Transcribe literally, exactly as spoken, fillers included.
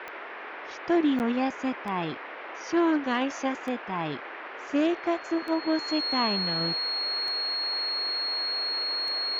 ひとり親世帯、障害者世帯、生活保護世帯のう